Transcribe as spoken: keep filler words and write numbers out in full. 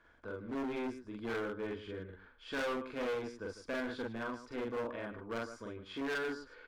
The movies, the Eurovision Showcase, the Spanish Announce Table, and Wrestling Cheers.